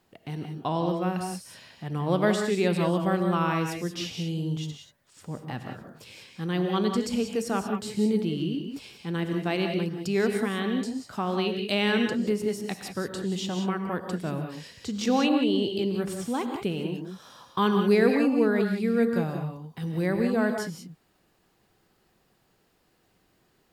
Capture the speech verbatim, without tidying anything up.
and all of us and all of our studios, all of our lives were changed forever. And I wanted to take this opportunity, and I've invited my dear friend, colleague, and business expert, Michelle Marquardt-Deveau, to join me in reflecting on where we were a year ago and where we are today.